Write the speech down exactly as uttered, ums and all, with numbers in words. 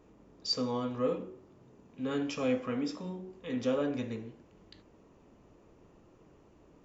Ceylon Road NAN Chiau Primary School and Jalan Geneng